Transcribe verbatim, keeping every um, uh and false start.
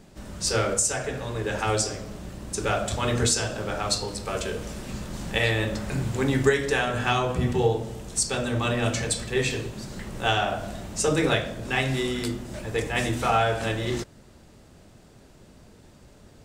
So it's second only to housing. It's about twenty percent of a household's budget. And when you break down how people spend their money on transportation, uh, something like ninety, I think ninety-five, ninety-eight